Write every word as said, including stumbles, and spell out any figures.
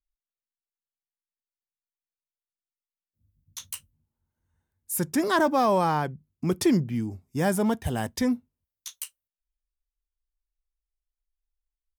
Sittin a raba wa mutum biyu ya zama talatin.